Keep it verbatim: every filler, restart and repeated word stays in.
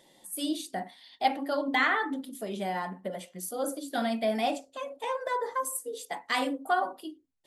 racista, é porque o dado que foi gerado pelas pessoas que estão na internet é, é um dado racista. Aí qual que